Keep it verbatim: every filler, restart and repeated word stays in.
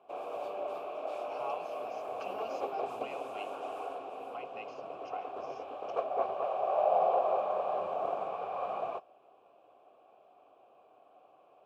house was just a railway right next to the tracks.